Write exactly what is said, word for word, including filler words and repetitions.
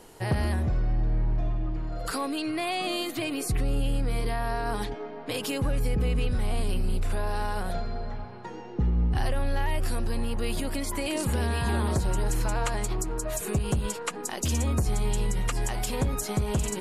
Yeah. Call me names, baby, scream it out. Make it worth it, baby, make me proud. I don't like company, but you can stay around. Baby, you're a certified freak. I can't tame it, I can't tame it.